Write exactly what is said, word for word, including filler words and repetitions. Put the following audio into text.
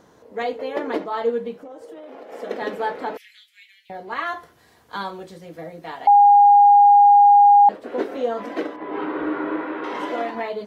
right there. My body would be close to it. Sometimes laptops are held right on your lap, um, which is a very bad idea. Electrical field is going right in.